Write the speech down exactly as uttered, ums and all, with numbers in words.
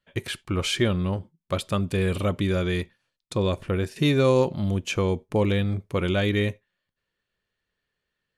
explosión, ¿no? Bastante rápida de todo ha florecido, mucho polen por el aire.